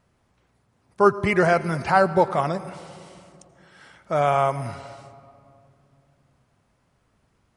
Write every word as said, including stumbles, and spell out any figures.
First Peter had an entire book on it. Um,